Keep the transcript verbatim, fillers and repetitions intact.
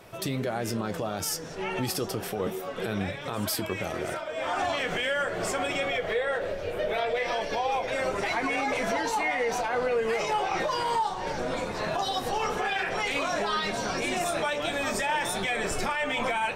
fifteen guys in my class, we still took fourth, and I'm super proud of that. Give me a beer. Somebody give me a beer. Can I wait on Paul? I mean, if you're serious, I really will. Hey, Paul! Paul, forfeit! He's spiking his ass again. His timing got